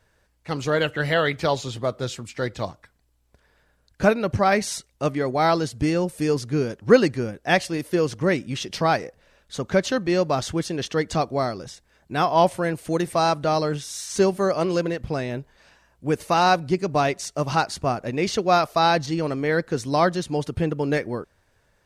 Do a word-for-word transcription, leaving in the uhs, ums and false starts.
Comes right after Harry tells us about this from Straight Talk. Cutting the price of your wireless bill feels good, really good. Actually, it feels great. You should try it. So cut your bill by switching to Straight Talk Wireless. Now offering forty-five dollars silver unlimited plan with five gigabytes of hotspot, a nationwide five G on America's largest, most dependable network.